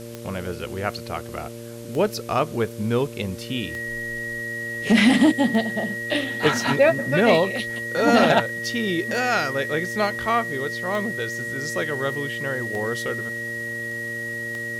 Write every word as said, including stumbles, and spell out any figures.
when I visit. We have to talk about what's up with milk and tea. It's n- milk, uh, tea, uh, like like it's not coffee. What's wrong with this? Is, is this like a Revolutionary War sort of?